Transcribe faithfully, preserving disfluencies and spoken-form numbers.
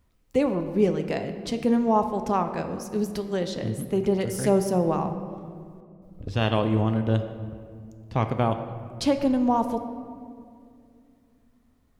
They were really good. Chicken and waffle tacos. It was delicious. Mm-hmm. They did it so, so well. Is that all you wanted to talk about? Chicken and waffle.